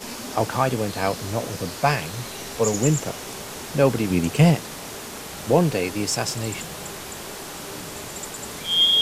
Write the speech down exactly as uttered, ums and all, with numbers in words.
Al-Qaeda went out not with a bang, but a whimper. Nobody really cared. One day the assassination